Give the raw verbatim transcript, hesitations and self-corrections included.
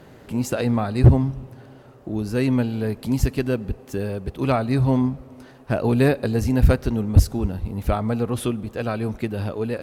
الكنيسة قايمة عليهم، وزي ما الكنيسة كده بت بتقول عليهم هؤلاء الذين فتنوا المسكونة، يعني في أعمال الرسل بيتقال عليهم كده هؤلاء